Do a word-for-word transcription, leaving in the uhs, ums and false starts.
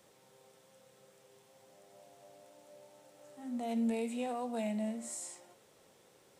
And then move your awareness